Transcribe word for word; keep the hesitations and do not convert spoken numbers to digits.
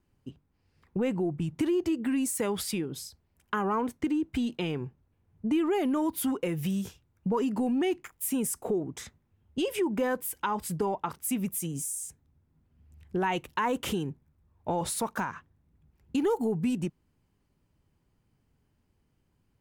wey go be three degrees Celsius around three p m The rain no too heavy, but e go make things cold. If you get outdoor activities like hiking or soccer, e no go be the